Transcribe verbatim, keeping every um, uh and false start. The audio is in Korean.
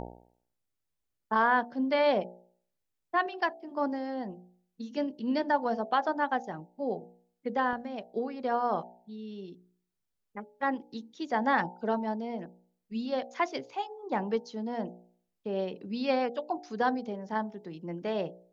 아, 근데 비타민 같은 거는 익은, 익는다고 해서 빠져나가지 않고, 그 다음에 오히려 이 약간 익히잖아. 그러면은 위에, 사실 생 양배추는 이렇게 위에 조금 부담이 되는 사람들도 있는데,